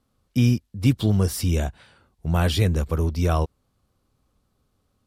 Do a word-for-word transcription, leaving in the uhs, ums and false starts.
e Diplomacia, uma agenda para o diálogo.